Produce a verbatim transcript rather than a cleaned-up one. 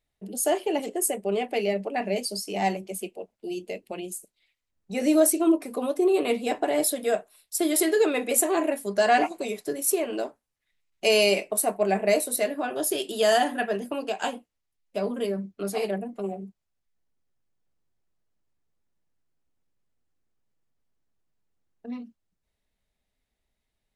Tú sabes que la gente se pone a pelear por las redes sociales, que sí, por Twitter, por Instagram. Yo digo así como que, ¿cómo tienen energía para eso? Yo, o sea, yo siento que me empiezan a refutar algo que yo estoy diciendo, eh, o sea, por las redes sociales o algo así, y ya de repente es como que, ay, qué aburrido, no seguiré respondiendo.